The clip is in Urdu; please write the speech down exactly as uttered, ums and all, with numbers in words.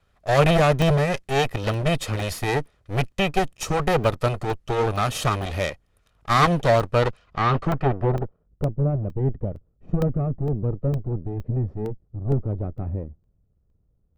اوری آدی میں ایک لمبی چھڑی سے مٹی کے چھوٹے برتن کو توڑنا شامل ہے۔ عام طور پر آنکھوں کے گرد کپڑا لپیٹ کر شرکاء کو برتن کو دیکھنے سے روکا جاتا ہے۔